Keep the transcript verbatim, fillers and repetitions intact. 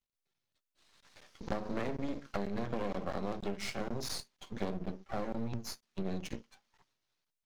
But maybe I never have another chance to get the pyramids in Egypt.